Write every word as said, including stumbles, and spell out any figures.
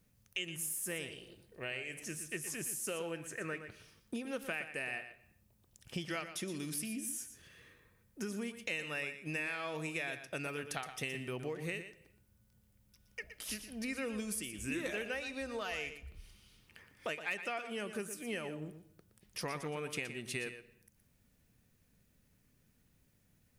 insane, right? It's just it's just so insane. Like, even the fact that he dropped two Lucy's this week, and like now he got another top ten Billboard hit. These are Lucy's. They're, yeah. they're not even like like I thought, you know, because you know Toronto won the championship.